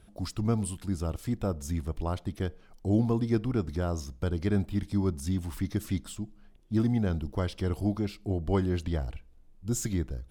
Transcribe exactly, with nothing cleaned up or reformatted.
Costumamos utilizar fita adesiva plástica ou uma ligadura de gaze para garantir que o adesivo fica fixo, eliminando quaisquer rugas ou bolhas de ar. De seguida,